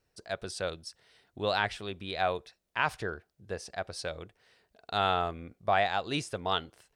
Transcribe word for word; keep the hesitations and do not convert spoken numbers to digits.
episodes will actually be out after this episode um, by at least a month.